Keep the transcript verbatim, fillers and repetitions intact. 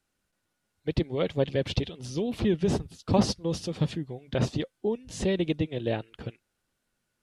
Mit dem World Wide Web steht uns so viel Wissen kostenlos zur Verfügung, dass wir unzählige Dinge lernen können.